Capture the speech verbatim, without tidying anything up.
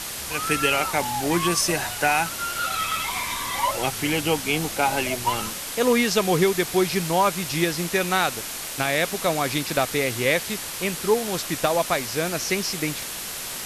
A Federal acabou de acertar a filha de alguém no carro ali, mano. Heloísa morreu depois de nove dias internada. Na época, um agente da P R F entrou no hospital à paisana sem se identificar.